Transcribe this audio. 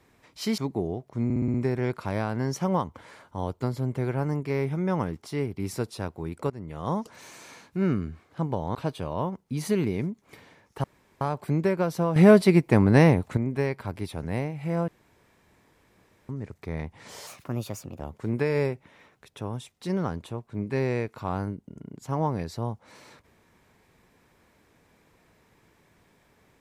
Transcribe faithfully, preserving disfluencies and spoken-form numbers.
시주고 군대를 가야 하는 상황, 어, 어떤 선택을 하는 게 현명할지 리서치하고 있거든요. 음, 한번 하죠. 이슬님, 다, 다 군대 가서 헤어지기 때문에 군대 가기 전에 헤어 이렇게 보내주셨습니다. 군대 그쵸, 쉽지는 않죠. 군대 간 상황에서